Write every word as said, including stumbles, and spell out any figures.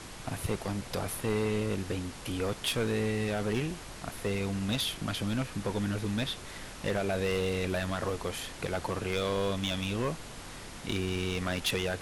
¿Hace cuánto? Hace el veintiocho de abril, hace un mes más o menos, un poco menos de un mes, era la de la de Marruecos, que la corrió mi amigo y me ha dicho ya